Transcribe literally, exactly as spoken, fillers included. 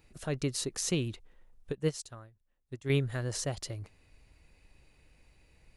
if I did succeed, but this time the dream had a setting.